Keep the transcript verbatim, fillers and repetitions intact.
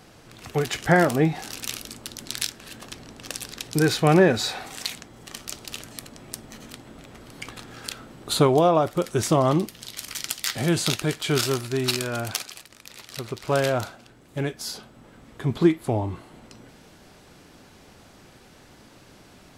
which apparently this one is. So while I put this on, here's some pictures of the uh, of the player in its complete form.